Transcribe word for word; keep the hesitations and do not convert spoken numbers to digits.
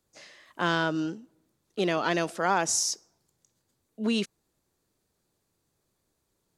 Um, you know, I know for us, we